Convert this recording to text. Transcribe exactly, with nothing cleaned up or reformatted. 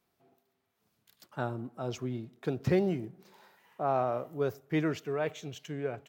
um, as we continue uh, with Peter's directions to, uh,